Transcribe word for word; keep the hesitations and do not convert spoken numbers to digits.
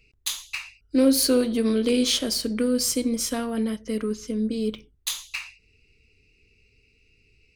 Nusu jumlisha sudusi ni sawa na theluthi mbili.